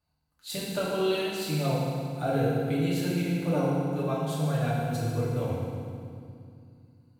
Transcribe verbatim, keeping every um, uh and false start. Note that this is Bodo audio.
चिंतापल्ले सिङाव आरो बेनि सोरगिदिंफोराव गोबां समायना ओनसोलफोर दं।